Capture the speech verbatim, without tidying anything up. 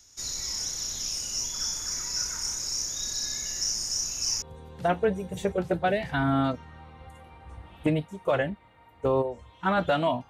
তারপরে জিজ্ঞাসা করতে পারে তিনি কি করেন, তো আনাতা নো